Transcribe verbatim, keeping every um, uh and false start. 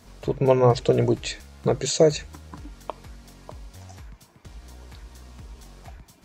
Тут можно что-нибудь написать.